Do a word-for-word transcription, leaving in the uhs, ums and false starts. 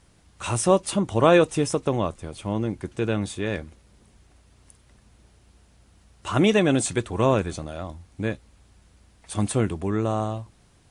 가서 참 버라이어티 했었던 것 같아요. 저는 그때 당시에 밤이 되면은 집에 돌아와야 되잖아요. 근데 전철도 몰라,